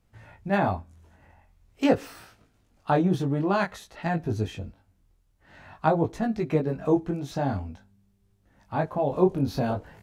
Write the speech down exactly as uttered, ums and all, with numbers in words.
Now, if I use a relaxed hand position, I will tend to get an open sound. I call open sound